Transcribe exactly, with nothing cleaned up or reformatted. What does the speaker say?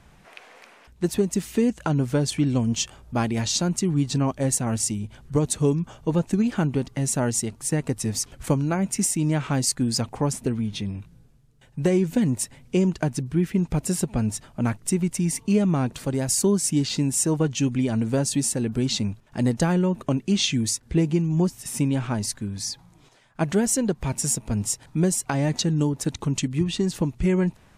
The twenty-fifth anniversary launch by the Ashanti Regional S R C brought home over three hundred S R C executives from ninety senior high schools across the region. The event aimed at briefing participants on activities earmarked for the association's Silver Jubilee Anniversary celebration and a dialogue on issues plaguing most senior high schools. Addressing the participants, Miz Ayache noted contributions from parents